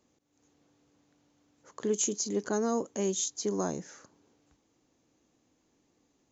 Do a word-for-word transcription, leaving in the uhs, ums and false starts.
включи телеканал эйч ти лайф